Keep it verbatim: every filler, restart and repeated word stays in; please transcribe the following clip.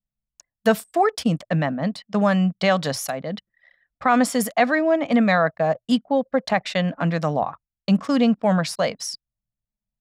The fourteenth Amendment, the one Dale just cited, promises everyone in America equal protection under the law, including former slaves.